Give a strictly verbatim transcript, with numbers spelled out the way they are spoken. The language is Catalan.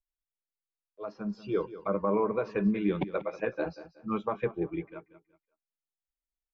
La sanció, per valor de set milions de pessetes, no es va fer pública.